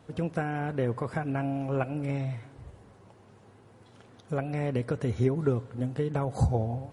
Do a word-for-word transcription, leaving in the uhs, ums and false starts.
Chúng ta đều có khả năng lắng nghe. Lắng nghe để có thể hiểu được những cái đau khổ